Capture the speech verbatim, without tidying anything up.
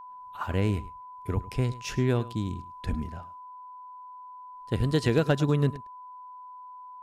아래에 이렇게 출력이 됩니다. 자, 현재 제가 가지고 있는